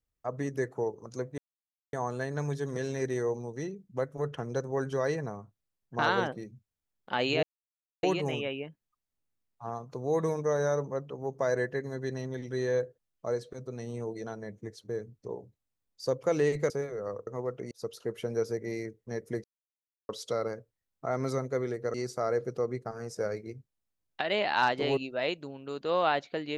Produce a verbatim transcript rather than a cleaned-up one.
अभी देखो मतलब कि ऑनलाइन ना मुझे मिल नहीं रही हो मूवी, बट वो थंडरबोल्ट जो आई है ना मार्वल हाँ, की, आई है। वो वो आई है, नहीं ढूंढ। आई है। हाँ तो वो ढूंढ रहा यार, बट वो पायरेटेड में भी नहीं मिल रही है, और इस पे तो नहीं होगी ना नेटफ्लिक्स पे तो। सबका लेकर से, बट सब्सक्रिप्शन जैसे कि नेटफ्लिक्स, हॉटस्टार है, और अमेजोन का भी लेकर, ये सारे पे तो अभी कहाँ ही से आएगी। अरे आ तो वो जाएगी भाई, ढूंढो तो आजकल ये